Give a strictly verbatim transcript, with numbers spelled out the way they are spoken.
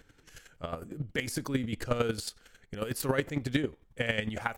uh, basically because, you know, it's the right thing to do, and you have